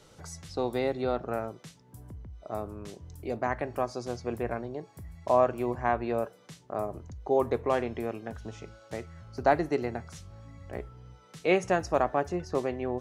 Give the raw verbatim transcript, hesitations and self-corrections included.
so where your uh, um, your backend processes will be running in, or you have your um, code deployed into your Linux machine, right? So that is the Linux, right? A stands for Apache. So when you